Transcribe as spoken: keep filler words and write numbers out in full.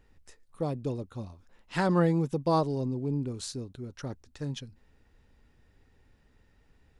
cried Dolokhov, hammering with the bottle on the window sill to attract attention.